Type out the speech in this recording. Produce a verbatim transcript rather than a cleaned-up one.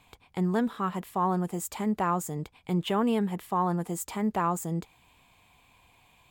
and Limha had fallen with his ten thousand, and Joniam had fallen with his ten thousand.